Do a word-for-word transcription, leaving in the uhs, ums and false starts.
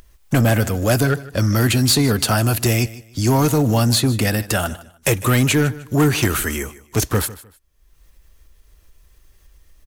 No matter the weather, emergency, or time of day, you're the ones who get it done. At Grainger, we're here for you with prof-